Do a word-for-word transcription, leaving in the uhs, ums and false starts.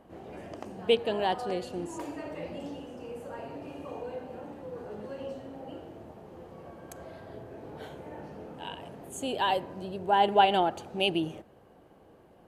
Big congratulations. Uh, see, I, why, why not? Maybe.